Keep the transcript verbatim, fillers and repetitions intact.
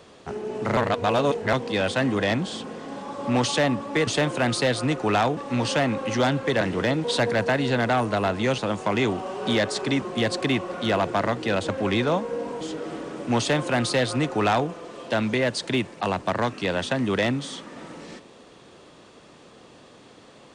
de la parròquia de Sant Llorenç, mossèn Pere Francesc Nicolau, mossèn Joan Pere Llorenç, secretari general de la diòcesi de Sant Feliu i adscrit, i adscrit i a la parròquia de Sa Pulido, mossèn Francesc Nicolau, també adscrit a la parròquia de Sant Llorenç,